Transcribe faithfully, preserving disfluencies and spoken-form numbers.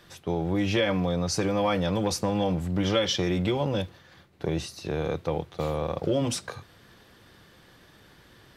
что выезжаем мы на соревнования, ну, в основном в ближайшие регионы, то есть это вот Омск,